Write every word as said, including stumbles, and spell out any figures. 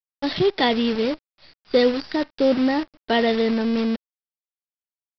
En el lenguaje caribe se usa turna para denominar